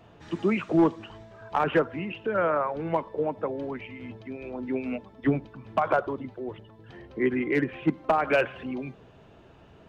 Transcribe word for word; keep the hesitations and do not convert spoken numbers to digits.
do esgoto. Haja vista uma conta hoje de um, de um, de um pagador de imposto. Ele, ele se paga assim um